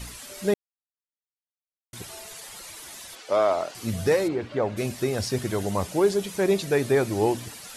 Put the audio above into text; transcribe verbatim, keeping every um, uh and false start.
A ideia que alguém tem acerca de alguma coisa é diferente da ideia do outro.